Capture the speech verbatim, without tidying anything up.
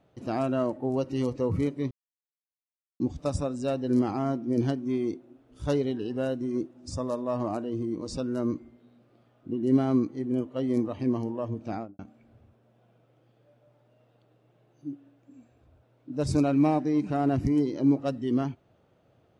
تعالى وقوته وتوفيقه. مختصر زاد المعاد من هدي خير العباد صلى الله عليه وسلم للإمام ابن القيم رحمه الله تعالى. درسنا الماضي كان في المقدمة